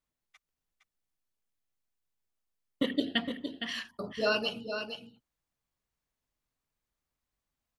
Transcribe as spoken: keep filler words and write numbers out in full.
Copione.